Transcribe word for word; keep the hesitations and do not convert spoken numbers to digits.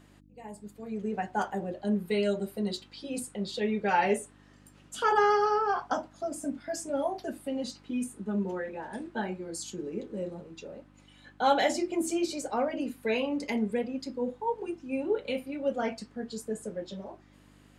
Hey guys, before you leave, I thought I would unveil the finished piece and show you guys, ta-da! Up close and personal, the finished piece, The Morrigan, by yours truly, Leilani Joy. Um, as you can see, she's already framed and ready to go home with you if you would like to purchase this original.